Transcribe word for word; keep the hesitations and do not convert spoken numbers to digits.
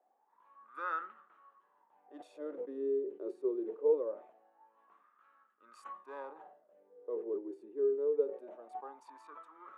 Then it should be a solid color. Instead of what we see here, know that the transparency is set to